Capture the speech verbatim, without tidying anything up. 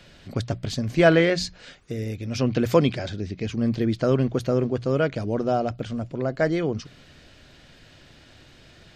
encuestas presenciales, eh, que no son telefónicas, es decir, que es un entrevistador, encuestador, encuestadora que aborda a las personas por la calle o en su...